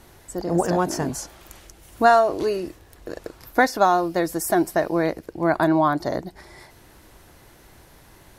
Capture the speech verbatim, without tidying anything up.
So it is in, in what sense? Well, we first of all, there's the sense that we're we're unwanted.